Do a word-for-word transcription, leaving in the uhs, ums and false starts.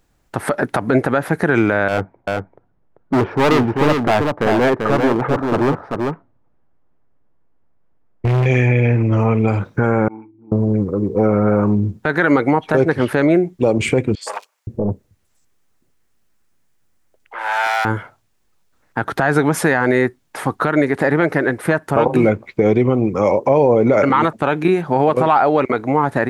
طب ف... طب انت بقى فاكر ال... مشوار البطولة بتاعت نهائي القرن اللي احنا خسرناه. ايه ولا كان آم، فاكر المجموعة بتاعتنا فاكر. كان فيها مين؟ لا مش فاكر الصراحة. آه. انا كنت عايزك بس يعني تفكرني كده. تقريبا كان فيها اقول الترجي. لك تقريبا اه آه، لا معانا الترجي وهو طلع اول مجموعة تقريبا.